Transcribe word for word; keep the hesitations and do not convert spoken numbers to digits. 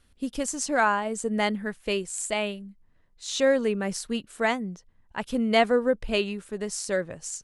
He kisses her eyes and then her face, saying, "Surely, my sweet friend, I can never repay you for this service.